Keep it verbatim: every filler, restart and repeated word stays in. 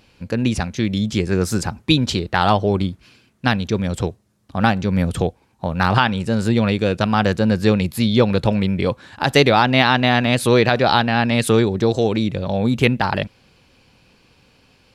跟立场去理解这个市场，并且达到获利，那你就没有错，哦，那你就没有错。哦，哪怕你真的是用了一个他妈的真的只有你自己用的通灵流啊，这条按呢按呢按呢，所以他就按呢按呢，所以我就获利了。哦，一天打两，